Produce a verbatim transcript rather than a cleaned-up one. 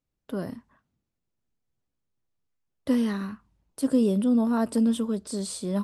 对对呀，这个严重的话真的是会窒息。